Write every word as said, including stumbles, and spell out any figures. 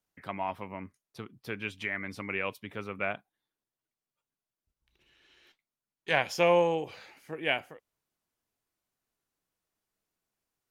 come off of him to, to just jam in somebody else because of that. Yeah. So for, yeah, for,